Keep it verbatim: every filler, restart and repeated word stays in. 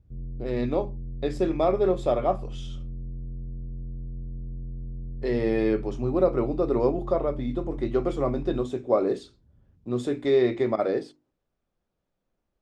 Eh, no, es el mar de los Sargazos. Eh, pues muy buena pregunta, te lo voy a buscar rapidito porque yo personalmente no sé cuál es. No sé qué, qué mar es.